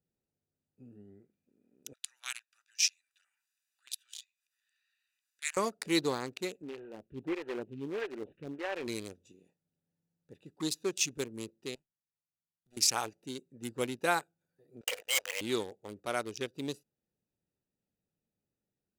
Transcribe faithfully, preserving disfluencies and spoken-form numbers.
Mhmm, trovare il proprio centro, questo sì. Però credo anche nel potere della comunione, dello scambiare le energie, perché questo ci permette dei salti di qualità incredibili. Io ho imparato certi mes